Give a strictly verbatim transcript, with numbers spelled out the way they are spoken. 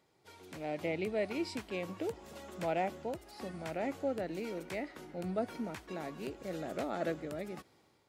Delivery she came to Morocco. So ಮೊರಾಕೋದಲ್ಲಿ ಇವ್ರಿಗೆ ಒಂಬತ್ತು ಮಕ್ಕಳಾಗಿ ಎಲ್ಲರೂ ಆರೋಗ್ಯವಾಗಿದ್ದಾರೆ.